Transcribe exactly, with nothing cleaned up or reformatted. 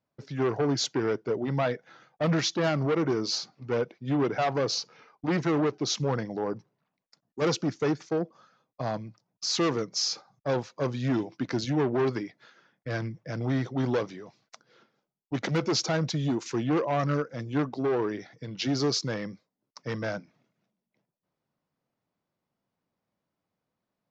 your Holy Spirit, that we might understand what it is that you would have us leave here with this morning, Lord. Let us be faithful um, servants of, of you, because you are worthy, and, and we, we love you. We commit this time to you for your honor and your glory. In Jesus' name, amen.